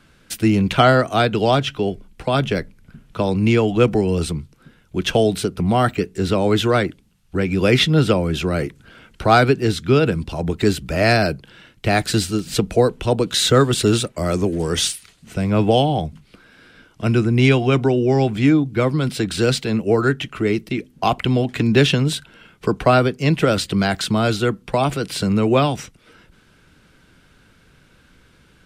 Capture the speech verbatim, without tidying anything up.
It's the entire ideological project called neoliberalism, which holds that the market is always right. Regulation is always right. Private is good and public is bad. Taxes that support public services are the worst thing of all. Under the neoliberal worldview, governments exist in order to create the optimal conditions for private interests to maximize their profits and their wealth.